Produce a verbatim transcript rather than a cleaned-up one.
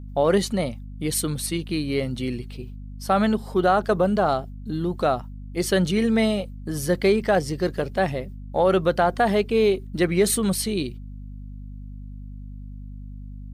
और इसने यीशु मसीह की ये अंजील लिखी। सामने खुदा का बंदा लूका इस अंजील में ज़कई का जिक्र करता है और बताता है कि जब यीशु मसीह